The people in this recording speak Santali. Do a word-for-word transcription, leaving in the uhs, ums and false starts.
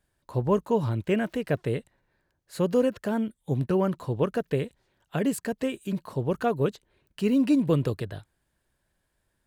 ᱠᱷᱚᱵᱚᱨ ᱠᱚ ᱦᱟᱱᱛᱮ ᱱᱟᱛᱮ ᱠᱟᱛᱮ ᱥᱚᱫᱚᱨᱮᱫ ᱠᱟᱱ ᱩᱢᱴᱟᱹᱣᱟᱱ ᱠᱷᱚᱵᱚᱨ ᱠᱚᱛᱮ ᱟᱹᱲᱤᱥ ᱠᱟᱛᱮ ᱤᱧ ᱠᱷᱚᱵᱚᱨ ᱠᱟᱜᱚᱡᱽ ᱠᱤᱨᱤᱧ ᱜᱤᱧ ᱵᱚᱱᱫᱚ ᱠᱮᱫᱟ ᱾